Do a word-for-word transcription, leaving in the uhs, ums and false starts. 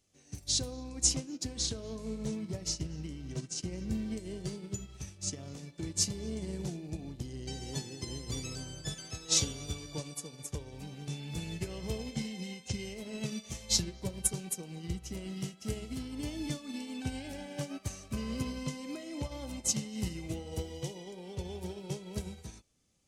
手牵着手呀，心里有千言，相对且无言。时光匆匆又一天，时光匆匆一天一天，一年又一年，你没忘记我。